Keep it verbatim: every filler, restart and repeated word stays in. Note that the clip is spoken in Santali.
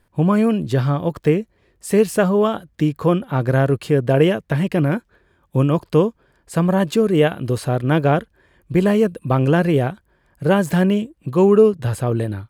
ᱦᱩᱢᱟᱭᱩᱱ ᱡᱟᱦᱟᱸ ᱚᱠᱛᱮ ᱥᱮᱨ ᱥᱟᱦᱚ ᱟᱜ ᱛᱤ ᱠᱷᱚᱱ ᱟᱜᱨᱟ ᱨᱩᱠᱷᱤᱭᱟᱹ ᱫᱟᱲᱮᱭᱟᱜ ᱛᱟᱦᱮᱸᱠᱟᱱᱟ, ᱩᱱ ᱚᱠᱛᱚ ᱥᱟᱢᱨᱟᱡᱽᱡᱚ ᱨᱮᱭᱟᱜ ᱫᱚᱥᱟᱨ ᱱᱟᱜᱟᱨ ᱵᱤᱞᱟᱭᱮᱛ ᱵᱟᱝᱞᱟ ᱨᱮᱭᱟᱜ ᱨᱟᱡᱽᱫᱷᱟᱱᱤ ᱜᱳᱲᱚ ᱫᱷᱟᱥᱟᱣ ᱞᱮᱱᱟ ᱾